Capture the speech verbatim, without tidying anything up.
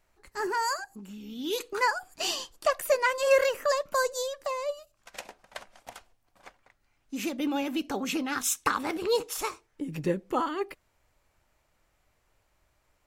Aha. No, tak se na něj rychle podívej. Že by moje vytoužená stavebnice. I kde pak?